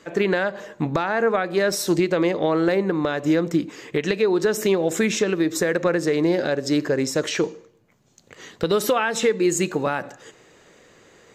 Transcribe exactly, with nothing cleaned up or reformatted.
રાત્રિના બાર વાગ્યા સુધી તમે ઓનલાઈન માધ્યમથી એટલે કે ઓજસની ઓફિશિયલ વેબસાઇટ પર જઈને અરજી કરી શકશો। તો દોસ્તો આ છે બેઝિક વાત।